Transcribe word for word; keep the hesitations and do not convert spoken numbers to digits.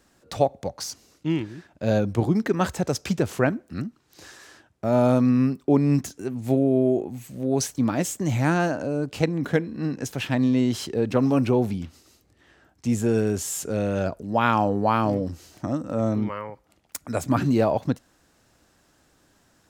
Talkbox. Mhm. Äh, berühmt gemacht hat das Peter Frampton. Ähm, und wo wo es die meisten her äh, kennen könnten, ist wahrscheinlich äh, John Bon Jovi. Dieses äh, Wow, wow. Ja, ähm, wow. Das machen die ja auch mit